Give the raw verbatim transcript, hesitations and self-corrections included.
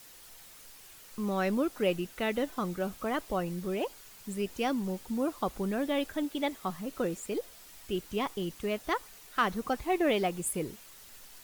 মই মোৰ ক্ৰেডিট কাৰ্ডত সংগ্ৰহ কৰা পইণ্টবোৰে যেতিয়া মোক মোৰ সপোনৰ গাড়ীখন কিনাত সহায় কৰিছিল তেতিয়া এইটো এটা সাধুকথাৰ দৰে লাগিছিল।